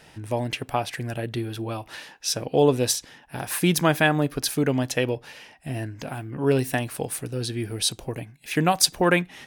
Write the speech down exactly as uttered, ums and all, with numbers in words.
and volunteer pastoring that I do as well. So all of this uh, feeds my family, puts food on my table, and I'm really thankful for those of you who are supporting. If you're not supporting,